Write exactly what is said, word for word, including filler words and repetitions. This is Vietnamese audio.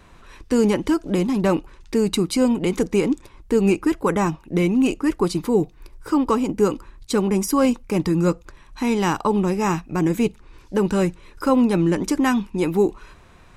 Từ nhận thức đến hành động, từ chủ trương đến thực tiễn, từ nghị quyết của Đảng đến nghị quyết của Chính phủ, không có hiện tượng chống đánh xuôi, kèn thổi ngược hay là ông nói gà, bà nói vịt, đồng thời không nhầm lẫn chức năng, nhiệm vụ